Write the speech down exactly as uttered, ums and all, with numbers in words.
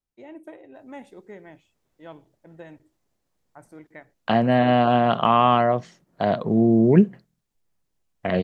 يعني ف... لا ماشي اوكي ماشي، يلا ابدأ انت. عايز تقول كام؟ انا اعرف اقول